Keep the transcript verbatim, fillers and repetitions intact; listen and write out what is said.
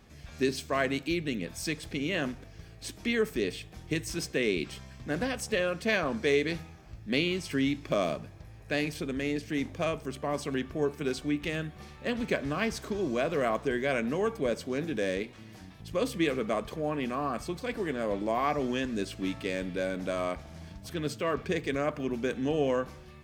This Friday evening at six p.m., Spearfish hits the stage. Now that's downtown, baby. Main Street Pub. Thanks to the Main Street Pub for sponsoring the report for this weekend. And we got nice, cool weather out there. We got a northwest wind today. It's supposed to be up to about twenty knots. Looks like we're going to have a lot of wind this weekend. And uh, it's going to start picking up a little bit more